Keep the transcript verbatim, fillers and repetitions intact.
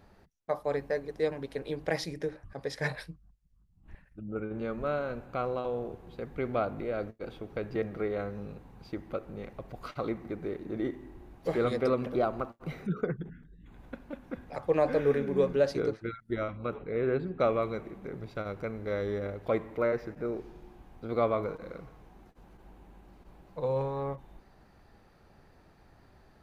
favoritnya gitu yang bikin impress gitu sampai sekarang? Sebenarnya mah kalau saya pribadi agak suka genre yang sifatnya apokalip gitu ya. Jadi Wah, iya tuh film-film keren. kiamat. Aku nonton dua ribu dua belas itu. Film-film kiamat. Eh, saya suka banget itu. Misalkan kayak Quiet Place itu suka banget. Oh,